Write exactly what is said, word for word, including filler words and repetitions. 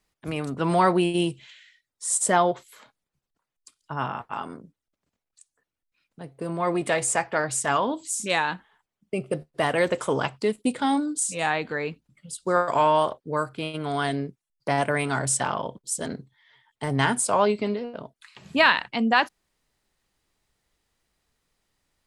I mean, the more we self, um, like the more we dissect ourselves, yeah, I think the better the collective becomes. Yeah, I agree. Because we're all working on bettering ourselves, and and that's all you can do. Yeah, and that's